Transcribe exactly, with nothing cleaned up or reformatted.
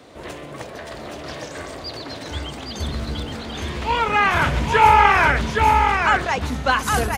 Ora! Charge! Charge! All right, you bastard! All right.